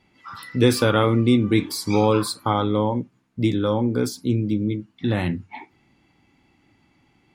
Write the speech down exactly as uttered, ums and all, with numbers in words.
The surrounding brick walls are long, the longest in the Midlands.